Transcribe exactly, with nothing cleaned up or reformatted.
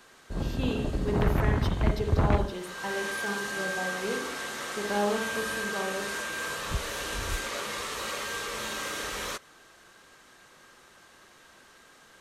He, with the French Egyptologist Alexandre Barré, developed the symbolic